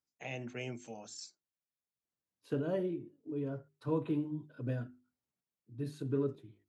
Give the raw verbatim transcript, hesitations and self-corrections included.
and reinforce. Today we are talking about disability.